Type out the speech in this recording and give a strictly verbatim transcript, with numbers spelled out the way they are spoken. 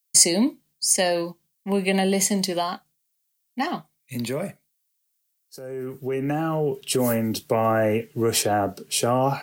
assume. So we're going to listen to that now. Enjoy. So we're now joined by Rushab Shah,